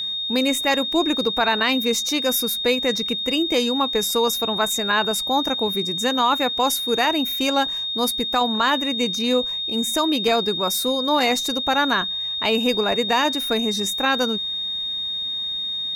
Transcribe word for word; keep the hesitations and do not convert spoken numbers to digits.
O Ministério Público do Paraná investiga a suspeita de que trinta e uma pessoas foram vacinadas contra a covid dezenove após furarem fila no Hospital Madre de Dio, em São Miguel do Iguaçu, no oeste do Paraná. A irregularidade foi registrada no